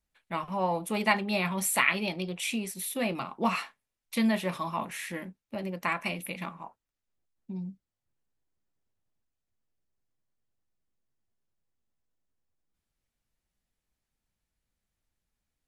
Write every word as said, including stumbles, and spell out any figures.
然后做意大利面，然后撒一点那个 cheese 碎嘛，哇，真的是很好吃，对，那个搭配非常好。嗯，